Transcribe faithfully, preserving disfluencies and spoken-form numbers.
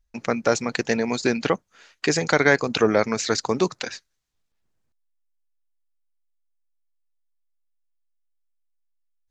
un fantasma que tenemos dentro que se encarga de controlar nuestras conductas.